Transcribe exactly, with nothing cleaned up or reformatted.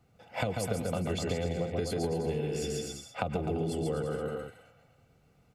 helps them understand what this world is, how the rules work.